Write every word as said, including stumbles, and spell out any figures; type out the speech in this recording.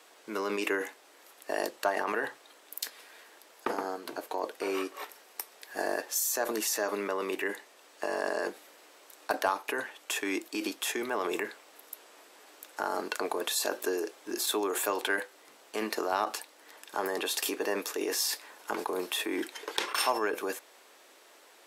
millimeter uh, diameter, and I've got a uh, seventy-seven millimeter uh, adapter to eighty-two millimeter, and I'm going to set the, the solar filter into that, and then just to keep it in place I'm going to cover it with